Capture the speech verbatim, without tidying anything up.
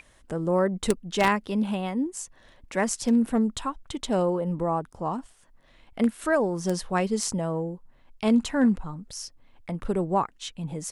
The Lord took Jack in hands, dressed him from top to toe in broadcloth, and frills as white as snow, and turn-pumps, and put a watch in his